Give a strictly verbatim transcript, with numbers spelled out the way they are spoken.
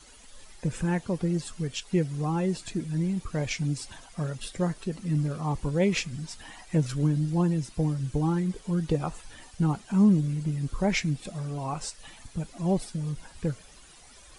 The faculties which give rise to any impressions are obstructed in their operations, as when one is born blind or deaf, not only the impressions are lost, but also their